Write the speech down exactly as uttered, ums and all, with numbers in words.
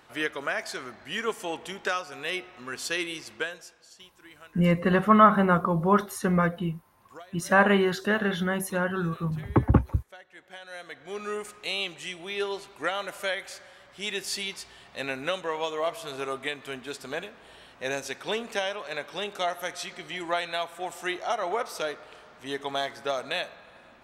Vehicle-Max of a beautiful two thousand eight Mercedes-Benz C three hundred. Nire telefono agendako bost zenbaki. Izarrei esker ez nahi zeharo lurrun. Factory panoramic moonroof, A M G wheels, ground effects, heated seats, and a number of other options that I'll get into in just a minute. It has a clean title and a clean Carfax you can view right now for free at our website, vehicle max dot net.